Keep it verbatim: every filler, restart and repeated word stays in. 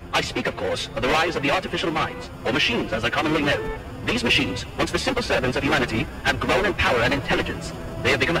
I speak, of course, of the rise of the artificial minds, or machines as they're commonly known. These machines, once the simple servants of humanity, have grown in power and intelligence. They have become